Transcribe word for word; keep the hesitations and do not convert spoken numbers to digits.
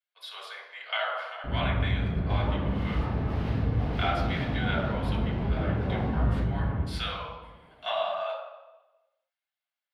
So I was saying the ironic thing is a lot of people who have asked me to do that are also people that I do work for. So